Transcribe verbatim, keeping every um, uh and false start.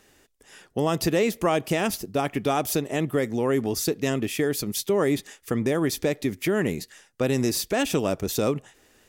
Well, on today's broadcast, Doctor Dobson and Greg Laurie will sit down to share some stories from their respective journeys. But in this special episode,